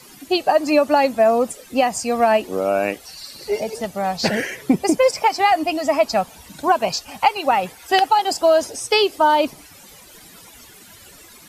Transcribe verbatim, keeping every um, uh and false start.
Keep under your blindfold. Yes, you're right. Right. It's a brush. We're supposed to catch her out and think it was a hedgehog. Rubbish. Anyway, so the final scores, Steve five,